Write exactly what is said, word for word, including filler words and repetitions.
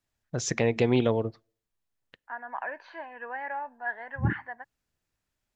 بس كانت جميلة برضه. انا ما قريتش روايه رعب غير واحده بس،